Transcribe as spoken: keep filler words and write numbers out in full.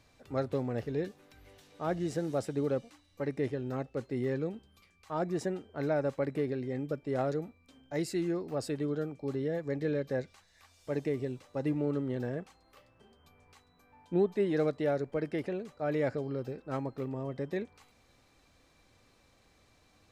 மருத்துவமனைகளில் ஆக்சிஜன் வசதியுடைய படுக்கைகள் நாற்பத்தி ஏழும் ஆக்சிஜன் அல்லாத படுக்கைகள் எண்பத்தி ஆறும் ஐசியு வசதியுடன் கூடிய வெண்டிலேட்டர் படுக்கைகள் பதிமூணும் என நூற்றி இருபத்தி ஆறு படுக்கைகள் காலியாக உள்ளது நாமக்கல் மாவட்டத்தில்.